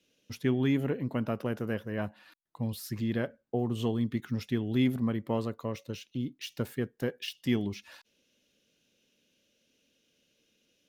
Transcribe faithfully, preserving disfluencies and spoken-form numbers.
estilo livre, enquanto a atleta da R D A conseguira ouros olímpicos no estilo livre, mariposa, costas e estafeta estilos.